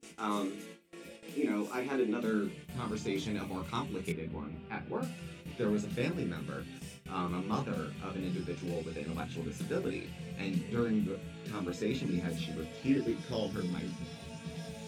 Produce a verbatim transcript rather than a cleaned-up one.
Um, you know, I had another conversation, a more complicated one, at work. There was a family member, um, a mother of an individual with intellectual disability, and during the conversation we had, she repeatedly called her my